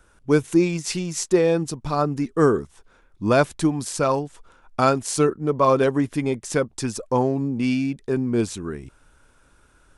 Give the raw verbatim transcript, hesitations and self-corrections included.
With these he stands upon the earth, left to himself, uncertain about everything except his own need and misery.